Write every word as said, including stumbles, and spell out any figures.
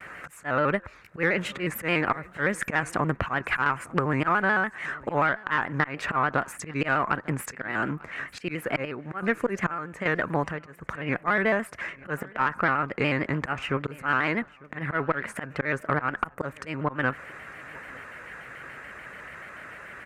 episode, we're introducing our first guest on the podcast, Liliana, or at nightchaw dot studio on Instagram. She's a wonderfully talented, multidisciplinary artist who has a background in industrial design, and her work centers around uplifting women of